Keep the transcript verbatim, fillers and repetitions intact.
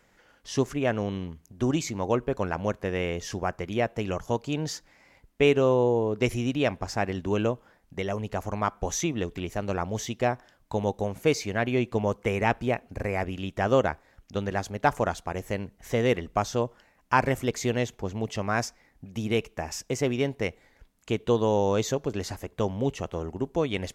sufrían un durísimo golpe con la muerte de su batería Taylor Hawkins, pero decidirían pasar el duelo de la única forma posible, utilizando la música como confesionario y como terapia rehabilitadora, donde las metáforas parecen ceder el paso a reflexiones pues mucho más directas. Es evidente que todo eso pues les afectó mucho a todo el grupo y en